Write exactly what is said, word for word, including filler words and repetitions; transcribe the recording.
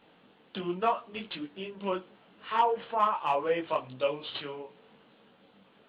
do not need to input how far away from those two